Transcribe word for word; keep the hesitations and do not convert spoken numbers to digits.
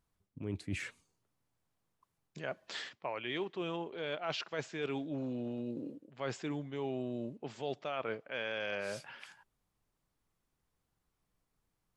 Muito fixe. Yeah. Pá, olha, eu, tô, eu uh, acho que vai ser o vai ser o meu voltar uh,